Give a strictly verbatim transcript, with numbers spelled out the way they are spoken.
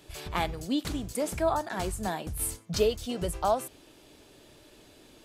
and weekly Disco on Ice nights. J Cube is also